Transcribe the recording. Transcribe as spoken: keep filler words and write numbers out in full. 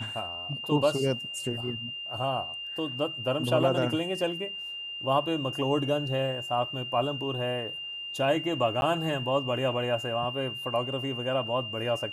हाँ तो बस स्टेडियम। हाँ तो धर्मशाला में निकलेंगे चल के, वहाँ पे मकलोडगंज है, साथ में पालमपुर है, चाय के बागान हैं बहुत बढ़िया बढ़िया से, वहाँ पे फोटोग्राफी वगैरह बहुत बढ़िया हो सकती है।